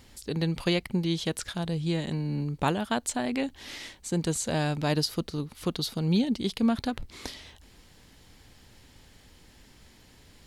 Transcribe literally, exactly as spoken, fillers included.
In den Projekten, die ich jetzt gerade hier in Ballerat zeige, sind das äh, beides Foto, Fotos von mir, die ich gemacht habe.